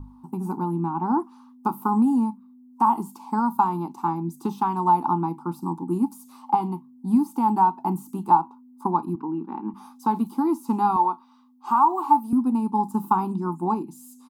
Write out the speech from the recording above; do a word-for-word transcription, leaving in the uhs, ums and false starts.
things that really matter. But for me, that is terrifying at times to shine a light on my personal beliefs, and you stand up and speak up for what you believe in. So I'd be curious to know, how have you been able to find your voice